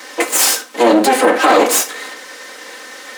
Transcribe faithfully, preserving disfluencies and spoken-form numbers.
and different heights.